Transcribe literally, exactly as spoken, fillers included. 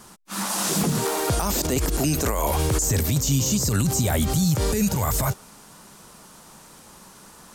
Aftec punct ro. Servicii și soluții I T pentru afaceri.